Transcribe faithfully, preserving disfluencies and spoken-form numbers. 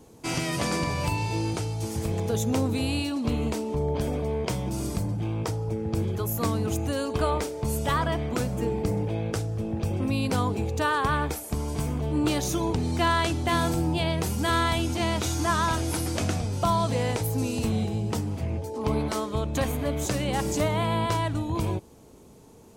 Ktoś mówił mi, to są już tylko stare płyty, minął ich czas, nie szukaj tam, nie znajdziesz nas. Powiedz mi, mój nowoczesny przyjacielu,